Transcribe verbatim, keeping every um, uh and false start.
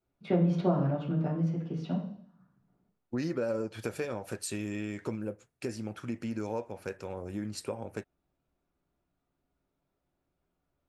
Tu as une histoire, alors je me permets cette question. Oui, bah, tout à fait. En fait, c'est comme la- quasiment tous les pays d'Europe. En fait, hein, il y a une histoire en fait